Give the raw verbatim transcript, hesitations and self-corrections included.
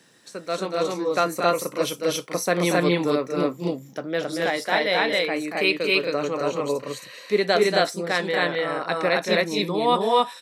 Что должно было статься даже, даже по самим, самим вот, вот, ну, там, между Италией и ю кей, должно было просто передаться с никами оперативнее, но